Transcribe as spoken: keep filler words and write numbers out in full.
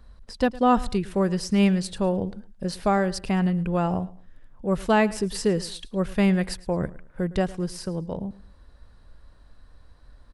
Step lofty, for this name is told, as far as cannon dwell, or flag subsist, or fame export her deathless syllable.